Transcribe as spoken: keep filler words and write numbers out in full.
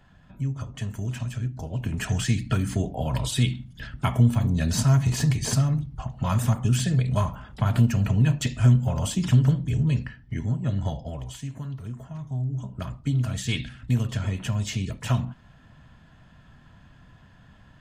要求政府採取果斷措施對付俄羅斯。白宮發言人沙奇星期三傍晚發表聲明話，拜登總統一直向俄羅斯總統表明，如果任何俄羅斯軍隊跨過烏克蘭邊界線，呢個就係再次入侵。